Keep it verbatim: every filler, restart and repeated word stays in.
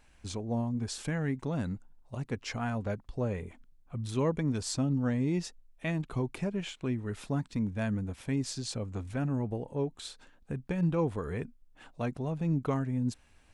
along this fairy glen like a child at play, absorbing the sun rays and coquettishly reflecting them in the faces of the venerable oaks that bend over it like loving guardians.